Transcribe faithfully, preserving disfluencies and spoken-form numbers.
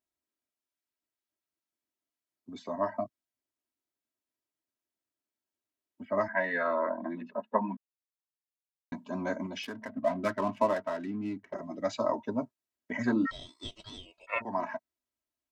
بصراحة بصراحة هي يعني في أفكار إن إن الشركة تبقى عندها كمان فرع تعليمي كمدرسة أو كده، بحيث ال يتفرّجوا على حاجة.